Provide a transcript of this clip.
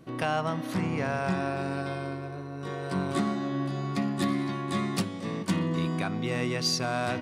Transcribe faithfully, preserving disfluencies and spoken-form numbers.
cava enfriar i canvia i assat